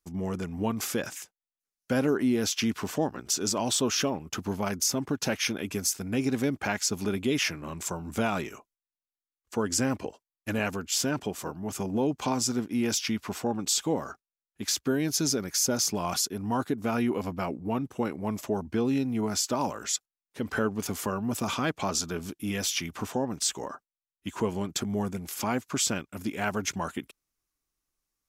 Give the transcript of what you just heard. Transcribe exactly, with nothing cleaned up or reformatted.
of more than one-fifth. Better E S G performance is also shown to provide some protection against the negative impacts of litigation on firm value. For example, an average sample firm with a low positive E S G performance score experiences an excess loss in market value of about one point one four billion U S dollars compared with a firm with a high positive E S G performance score, equivalent to more than five percent of the average market